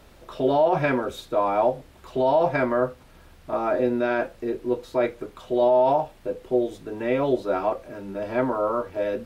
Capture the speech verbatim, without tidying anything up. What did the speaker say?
claw hammer style. Claw hammer uh, in that it looks like the claw that pulls the nails out, and the hammer head